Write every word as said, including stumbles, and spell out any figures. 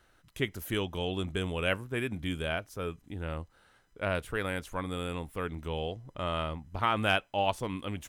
kick the field goal and been whatever. They didn't do that. So, you know, uh, Trey Lance running it in on third and goal. Um, behind that awesome, I mean,